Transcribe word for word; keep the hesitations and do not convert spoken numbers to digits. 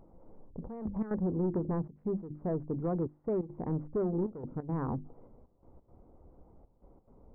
The Planned Parenthood League of Massachusetts says the drug is safe and still legal for now.